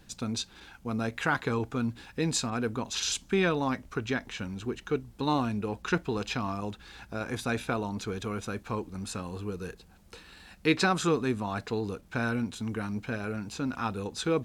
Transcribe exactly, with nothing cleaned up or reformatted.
instance, when they crack open, inside have got spear-like projections which could blind or cripple a child uh, if they fell onto it or if they poked themselves with it. It's absolutely vital that parents and grandparents and adults who are